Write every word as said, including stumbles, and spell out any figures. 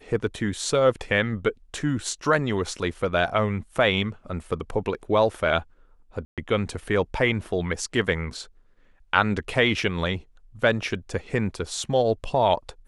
hitherto served him but too strenuously for their own fame and for the public welfare, had begun to feel painful misgivings, and occasionally ventured to hint a small part